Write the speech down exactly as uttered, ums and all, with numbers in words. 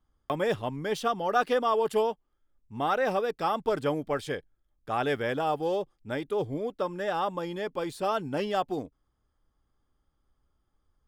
તમે હંમેશાં મોડા કેમ આવો છો? મારે હવે કામ પર જવું પડશે! કાલે વહેલા આવો, નહીં તો હું તમને આ મહિને પૈસા નહીં આપું.